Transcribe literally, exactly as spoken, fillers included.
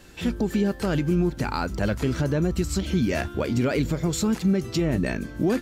حق فيها الطالب المبتعث تلقي الخدمات الصحية وإجراء الفحوصات مجانا.